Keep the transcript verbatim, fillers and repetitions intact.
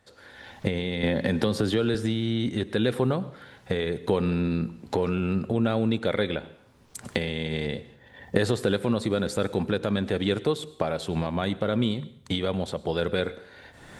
Eh, entonces yo les di el teléfono eh, con, con una única regla. Eh, esos teléfonos iban a estar completamente abiertos para su mamá y para mí. Íbamos a poder ver